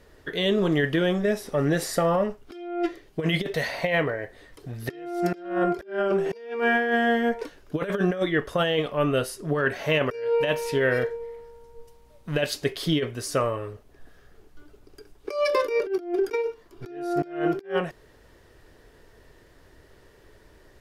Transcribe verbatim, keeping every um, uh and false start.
You're in when you're doing this on this song, when you get to hammer, this nine pound hammer, whatever note you're playing on the word hammer, that's your, that's the key of the song. This nine pound